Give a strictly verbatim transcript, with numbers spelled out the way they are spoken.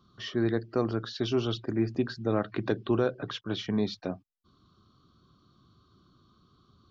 una reacció directa als excessos estilístics de l'arquitectura expressionista.